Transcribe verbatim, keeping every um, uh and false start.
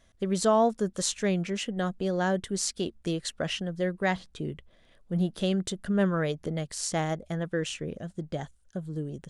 They resolved that the stranger should not be allowed to escape the expression of their gratitude when he came to commemorate the next sad anniversary of the death of Louis the